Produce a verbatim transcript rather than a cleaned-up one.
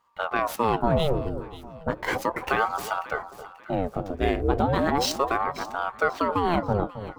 最後に家族ということで、まあ、どんな話とかした後で、この